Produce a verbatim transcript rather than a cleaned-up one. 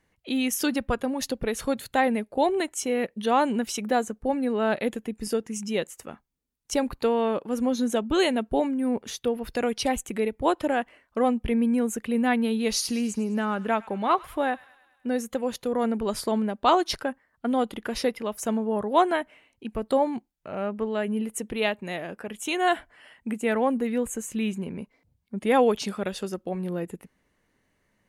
И судя по тому, что происходит в тайной комнате, Джоан навсегда запомнила этот эпизод из детства. Тем, кто, возможно, забыл, я напомню, что во второй части Гарри Поттера Рон применил заклинание «Ешь слизней» на Драко Малфоя, но из-за того, что у Рона была сломана палочка, оно отрикошетило в самого Рона, и потом э, была нелицеприятная картина, где Рон давился слизнями. Вот я очень хорошо запомнила этот эпизод.